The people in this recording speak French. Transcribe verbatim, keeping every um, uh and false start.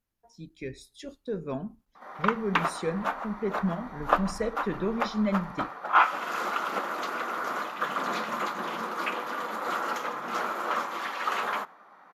Sturtevant révolutionne complètement le concept d'originalité.